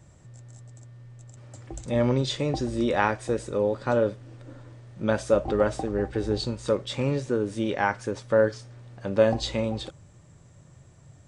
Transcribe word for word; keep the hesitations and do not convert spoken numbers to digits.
And when you change the z-axis, it will kind of mess up the rest of your position. So change the z-axis first, and then change